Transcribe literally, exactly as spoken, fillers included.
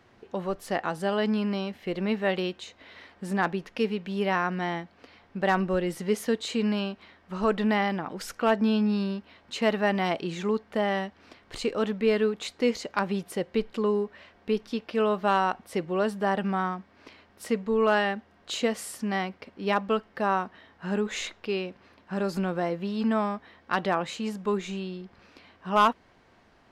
ovoce a zeleniny firmy Velič. Z nabídky vybíráme brambory z Vysočiny, vhodné na uskladnění, červené i žluté, při odběru čtyř a více pytlů, pětikilová cibule zdarma, cibule, česnek, jablka, hrušky, hroznové víno a další zboží. Hlav